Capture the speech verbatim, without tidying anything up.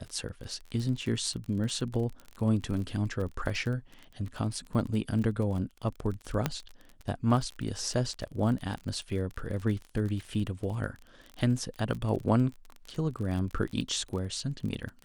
at surface, isn't your submersible going to encounter a pressure and consequently undergo an upward thrust that must be assessed at one atmosphere per every thirty feet of water, hence at about one kilogram per each square centimeter?